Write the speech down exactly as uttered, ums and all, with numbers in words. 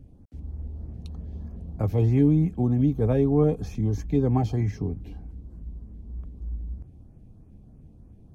Afegiu-hi una mica d'aigua si us queda massa eixut.